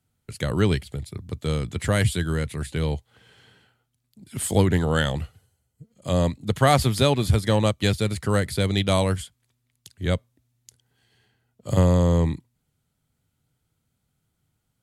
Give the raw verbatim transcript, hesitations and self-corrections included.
It's got really expensive, but the, the trash cigarettes are still floating around. Um, the price of Zeldas has gone up. Yes, that is correct. seventy dollars. Yep. Um,